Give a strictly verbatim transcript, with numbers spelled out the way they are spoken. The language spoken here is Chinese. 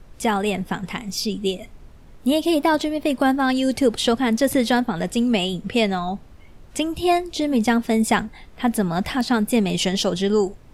教练访谈系列。你也可以到 Jimmy Fake 官方 YouTube 收看这次专访的精美影片哦。今天 Jimmy 将分享他怎么踏上健美选手之路，